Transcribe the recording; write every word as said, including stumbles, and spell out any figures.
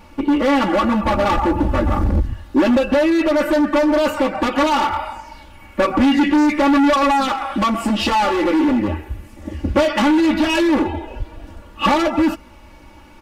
Iti eh buat pagla tu kita. Lenda day dengan Kongres ke pagla ke B J P kami olah bangsa syari dari India. Baik handi jayu habis